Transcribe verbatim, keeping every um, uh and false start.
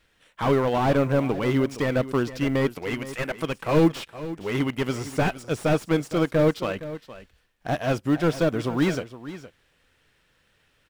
how he relied on him, the way he would stand up for his teammates, the way he would stand up for the coach, the way he would give his assess- assessments to the coach. Like, as Boudreaux said, there's a reason.